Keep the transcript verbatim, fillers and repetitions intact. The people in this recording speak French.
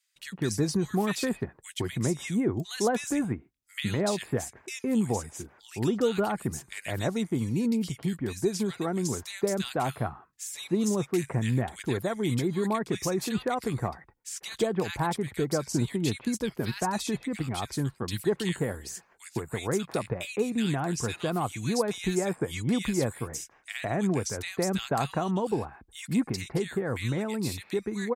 Make your business more efficient, which makes you less busy. Mail checks, invoices, legal documents, and everything you need to keep your business running with Stamps dot com. Seamlessly connect with every major marketplace and shopping cart. Schedule package pickups and see your cheapest and fastest shipping options from different carriers, with the rates up to eighty-nine percent off U S P S and U P S rates. And with the Stamps dot com mobile app, you can take care of mailing and shipping